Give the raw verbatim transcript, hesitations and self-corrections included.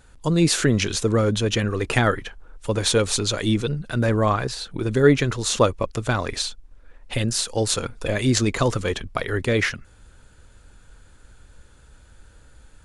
On these fringes the roads are generally carried, for their surfaces are even and they rise with a very gentle slope up the valleys. Hence, also, they are easily cultivated by irrigation.